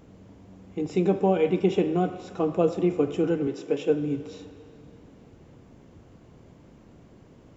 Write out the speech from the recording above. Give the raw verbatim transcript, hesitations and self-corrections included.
in Singapore education not compulsory for children with special needs